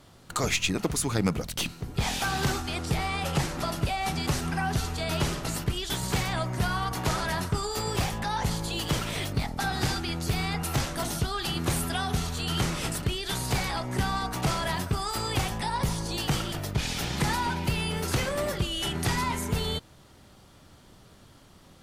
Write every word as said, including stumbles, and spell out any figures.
Kości, no to posłuchajmy Brodki.